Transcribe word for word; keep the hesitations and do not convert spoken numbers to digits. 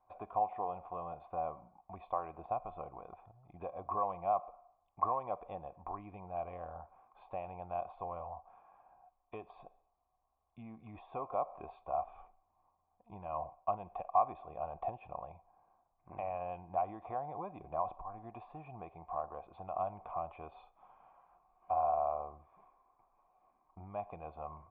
the cultural influence that we started this episode with. Growing up, growing up in it, breathing that air, standing in that soil, it's you you soak up this stuff, you know, unint- obviously unintentionally, mm-hmm. and now you're carrying it with you. Now it's part of your decision-making progress. It's an unconscious uh, mechanism